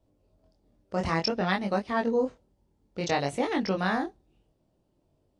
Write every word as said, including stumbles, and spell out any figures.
با تعجب به من نگاه کرد و گفت به جلسه انجمن؟